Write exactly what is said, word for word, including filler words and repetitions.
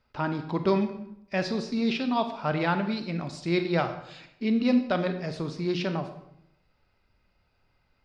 थानी कुटुंब, association of Haryanvi in Australia, Indian Tamil association of